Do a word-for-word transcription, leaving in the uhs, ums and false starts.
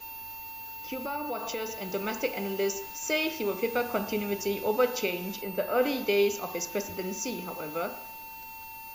Cuba watchers and domestic analysts say he will prefer continuity over change in the early days of his presidency, however.